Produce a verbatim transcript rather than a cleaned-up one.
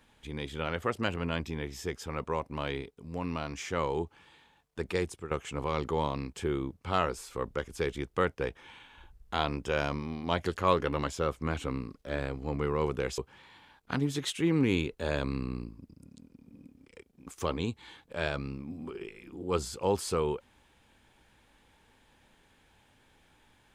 nineteen eighty-nine. I first met him in nineteen eighty-six when I brought my one-man show, the Gates production of I'll Go On, to Paris for Beckett's eightieth birthday. And um, Michael Colgan and myself met him uh, when we were over there. So, and he was extremely um, funny, um, was also